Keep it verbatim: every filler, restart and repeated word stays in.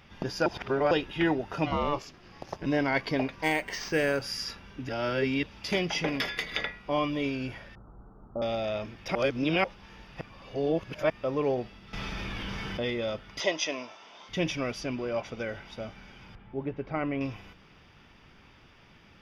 this upper plate here will come off, and then I can access the tension on the uh, top. Hold a little a uh, tension tensioner assembly off of there. So we'll get the timing